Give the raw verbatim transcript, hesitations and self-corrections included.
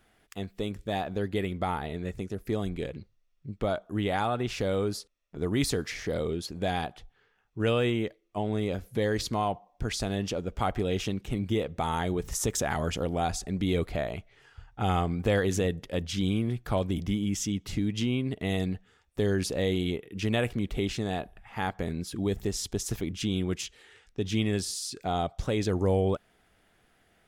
and think that they're getting by and they think they're feeling good. But reality shows, the research shows that really only a very small percentage of the population can get by with six hours or less and be okay. Um, there is a, a gene called the D E C two gene, and there's a genetic mutation that happens with this specific gene, which the gene is uh, plays a role